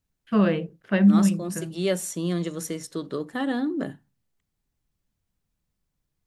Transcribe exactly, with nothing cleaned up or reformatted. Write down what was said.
Foi, foi Nossa, muito. consegui assim onde você estudou, caramba.